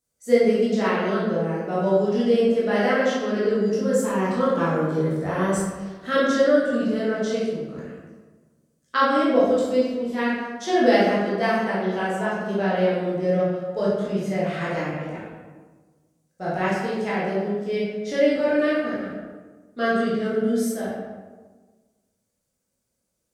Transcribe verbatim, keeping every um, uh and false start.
زندگی جریان دارد و با وجود اینکه بدنش مورد هجوم سرطان قرار گرفته است، همچنان توییتر را چک می‌کند. اوایل با خود فکر می‌کرد چرا باید حتی ده دقیقه از وقتی برای مونده را با توییتر هدر بدم. و بعد فکر کرده بود که چرا این کارو نکنم؟ من توییتر رو دوست دارم.